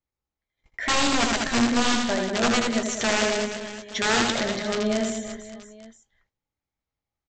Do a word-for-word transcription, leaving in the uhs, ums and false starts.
Crane was accompanied by noted historian George Antonius